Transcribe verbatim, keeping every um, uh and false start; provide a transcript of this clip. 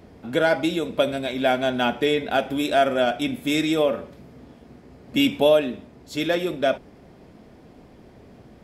Grabe yung pangangailangan natin at we are uh, inferior people. Sila yung dapat